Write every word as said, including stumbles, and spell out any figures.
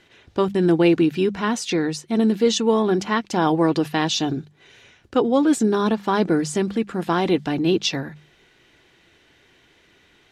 both in the way we view pastures and in the visual and tactile world of fashion. But wool is not a fiber simply provided by nature.